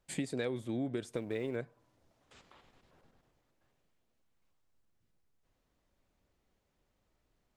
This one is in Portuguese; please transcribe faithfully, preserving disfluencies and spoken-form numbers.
Difícil, né? Os Ubers também, né?